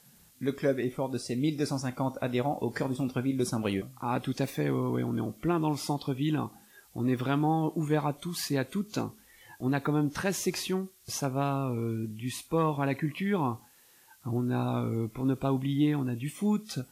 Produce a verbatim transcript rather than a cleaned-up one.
Le club est fort de ses mille deux cent cinquante adhérents au cœur du centre-ville de Saint-Brieuc. Ah, tout à fait, ouais, ouais, on est en plein dans le centre-ville. On est vraiment ouvert à tous et à toutes. On a quand même treize sections. Ça va euh, du sport à la culture. On a, euh, pour ne pas oublier, on a du foot,